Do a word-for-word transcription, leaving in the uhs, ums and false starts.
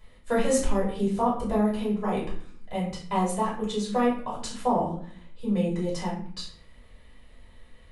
For his part, he thought the barricade ripe, and as that which is ripe ought to fall, he made the attempt.